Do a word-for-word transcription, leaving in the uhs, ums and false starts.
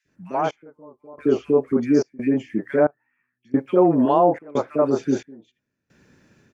basta com a pessoa podia se identificar de tão mal que ela estava se sentindo.